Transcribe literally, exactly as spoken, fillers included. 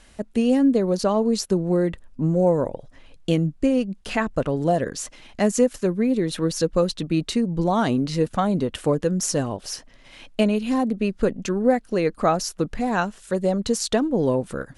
At the end, there was always the word moral in big capital letters, as if the readers were supposed to be too blind to find it for themselves. And it had to be put directly across the path for them to stumble over.